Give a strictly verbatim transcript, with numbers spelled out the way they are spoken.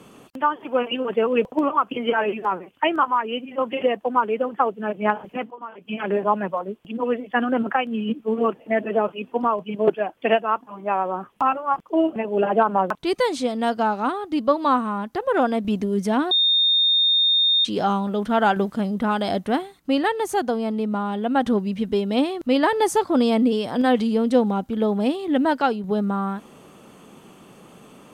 တောင်းရှိပွဲမျိုးတွေဦးခုလုံးကပြင်စရာတွေပါပဲအဲ့မှာမှအရေးကြီးဆုံးဖြစ်တဲ့ပုံမှန်၄၃၆တင်ပြရတဲ့ပုံမှန်ကြီးရလွယ်ကောင်းမယ်ပေါ့လေဒီမိုကရေစီစံနှုန်းနဲ့မကိုက်ညီဘူးလို့တဲ့အတွက်ကြောင့်ဒီပုံမှန်ကိုပြင်ဖို့အတွက်တရက်သားပေါင်ရတာပါအားလုံးကကိုယ်နဲ့ကိုလာကြမှာတေးတန့်ရှင်အနက်ကကဒီပုံမှန်ဟာတပ်မတော်နဲ့ပြည်သူကြားကြည်အောင်လှုပ်ထားတာလို့ခံယူထားတဲ့အတွက်မေလ၂၃ရက်နေ့မှာလက်မှတ်ထိုးပြီးဖြစ်ပေမဲ့မေလ၂၉ရက်နေ့ N L D ရုံးချုပ်မှာပြုလုပ်မယ်လက်မှတ်ကောက်ယူပွဲမှာ